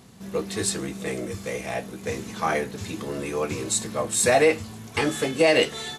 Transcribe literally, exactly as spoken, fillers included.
rotisserie thing that they had, but they hired the people in the audience to go set it and forget it.